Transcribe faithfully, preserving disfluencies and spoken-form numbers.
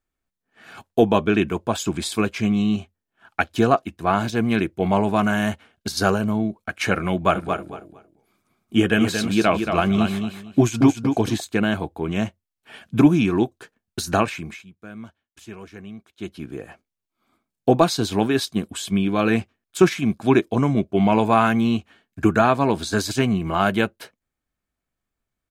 Oba byli do pasu vysvlečení a těla i tváře měli pomalované zelenou a černou barvu. Jeden svíral v dlaních uzdu kořistěného koně, druhý luk s dalším šípem přiloženým k tětivě. Oba se zlověstně usmívali, což jim kvůli onomu pomalování dodávalo vzezření mláďat